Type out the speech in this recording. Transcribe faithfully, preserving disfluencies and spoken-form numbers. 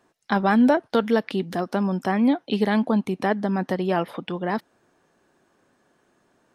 A banda, tot l'equip d'alta muntanya i gran quantitat de material fotogràfic